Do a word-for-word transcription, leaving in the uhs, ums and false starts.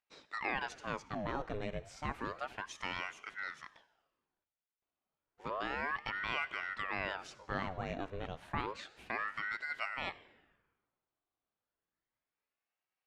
The artist has amalgamated several different styles of music. The word amalgam derives by way of Middle French from the Middle Variant.